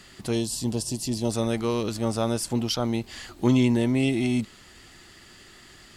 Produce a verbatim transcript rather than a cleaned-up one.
To jest z inwestycji związanego, związane z funduszami unijnymi i